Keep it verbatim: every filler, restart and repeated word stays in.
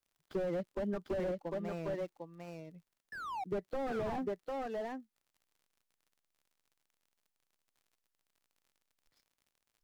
que después no puede comer, no puede comer. De todo le dan, de todo le dan.